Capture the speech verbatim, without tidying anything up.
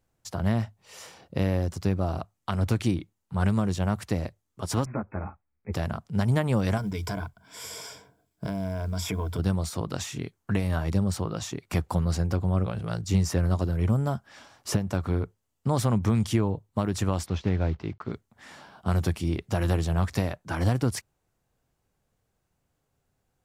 したね。えー、例えば、あの時、〇〇じゃなくて、バツバツだったら、みたいな、何々を選んでいたら、えー、まあ仕事でもそうだし、恋愛でもそうだし、結婚の選択もあるかもしれない。人生の中でのいろんな選択のその分岐をマルチバースとして描いていく。あの時、誰々じゃなくて、誰々と付き